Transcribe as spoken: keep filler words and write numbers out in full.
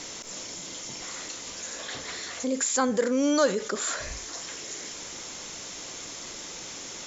александр новиков.